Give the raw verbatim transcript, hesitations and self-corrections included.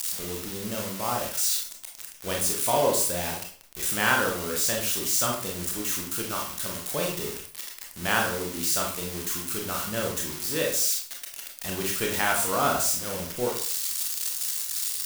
there will be a known bias. Whence it follows that, if matter were essentially something with which we could not become acquainted, matter would be something which we could not know to exist, and which could have for us no importance.